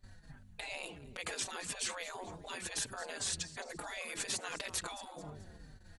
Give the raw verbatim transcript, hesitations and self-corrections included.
A, because life is real, life is earnest, and the grave is not its goal.